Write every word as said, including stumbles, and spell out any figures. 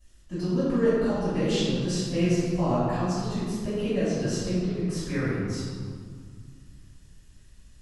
The deliberate cultivation of this phase of thought constitutes thinking as a distinctive experience.